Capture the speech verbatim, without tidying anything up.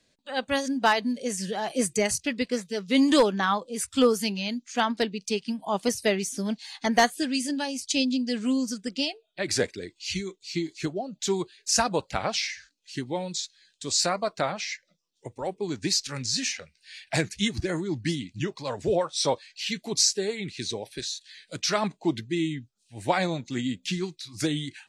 Uh, President Biden is uh, is desperate because the window now is closing in. Trump will be taking office very soon. And that's the reason why he's changing the rules of the game? Exactly. He, he, he wants to sabotage. He wants to sabotage properly this transition. And if there will be nuclear war, so he could stay in his office. Uh, Trump could be violently killed. They